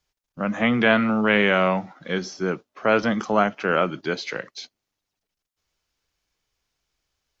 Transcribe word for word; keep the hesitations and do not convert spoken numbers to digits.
Ranghunandan Rao is the present collector of the district.